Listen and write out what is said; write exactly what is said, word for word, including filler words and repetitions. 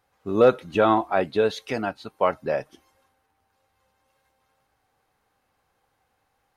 Look, John, I just cannot support that.